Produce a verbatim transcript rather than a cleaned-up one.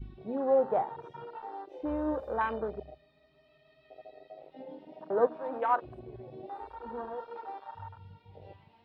you will get two Lamborghinis, a luxury yacht experience,